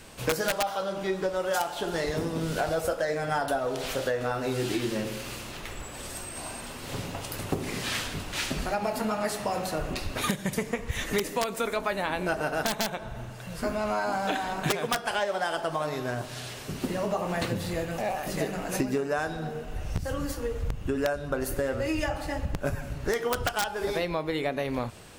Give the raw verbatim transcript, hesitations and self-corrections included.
Kasi napapanood ko yung gano'ng reaction eh, yung ano sa tenga nga daw, sa tenga ang init-init. Salamat sa mga sponsor. May sponsor ka pa niyan. Sa mga... Hindi, kumanta kayo, nakakatama kanina. Hindi ako baka may si ano. Si, ano, ano, si Julian. Julian Ballester. Naiiyak siya. Hindi, kumanta ka. Kantahin mo, Billy, kantahin mo.